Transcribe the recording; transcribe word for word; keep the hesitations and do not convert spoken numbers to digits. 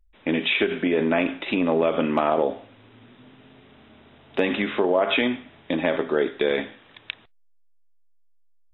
and it should be a nineteen eleven model. Thank you for watching, and have a great day.